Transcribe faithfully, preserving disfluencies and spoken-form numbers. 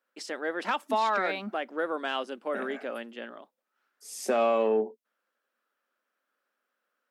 decent rivers. How far String. are like river mouths in Puerto Rico in general? So